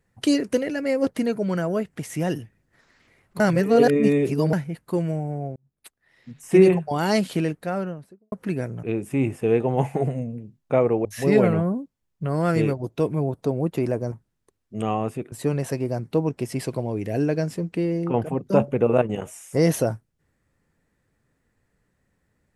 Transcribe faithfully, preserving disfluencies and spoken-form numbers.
Que tener la media voz tiene como una voz especial. Ah, me Dolan Eh, quedó más, es como, tiene sí, como ángel el cabro, no sé cómo explicarlo. eh, sí, se ve como un cabro bu- muy ¿Sí o bueno. no? No, a mí me Sí, gustó, me gustó mucho y la no, sí, canción esa que cantó, porque se hizo como viral la canción que confortas cantó. pero dañas. Esa,